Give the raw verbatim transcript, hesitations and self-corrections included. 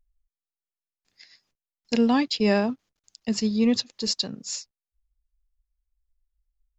The light year is a unit of distance.